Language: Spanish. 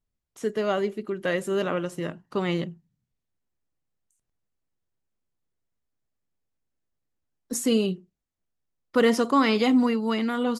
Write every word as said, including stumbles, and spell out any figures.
se te va a dificultar eso de la velocidad con ella. Sí, por eso con ella es muy bueno los